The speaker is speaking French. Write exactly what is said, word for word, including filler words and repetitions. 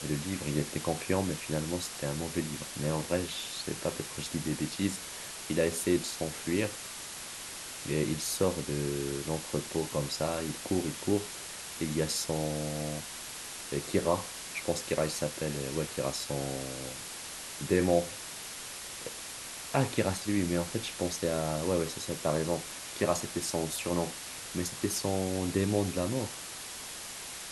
Le livre, il était confiant, mais finalement, c'était un mauvais livre. Mais en vrai, je sais pas, peut-être que je dis des bêtises. Il a essayé de s'enfuir. Et il sort de l'entrepôt comme ça. Il court, il court. Et il y a son... euh, Kira. Je pense Kira, il s'appelle... euh, Ouais, Kira, son démon. Ah, Kira, c'est lui. Mais en fait, je pensais à... Ouais, ouais, c'est ça, t'as raison. Kira, c'était son surnom. Mais c'était son démon de la mort.